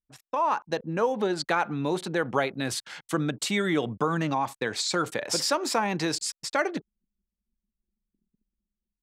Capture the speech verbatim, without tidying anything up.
thought that novas got most of their brightness from material burning off their surface. But some scientists started to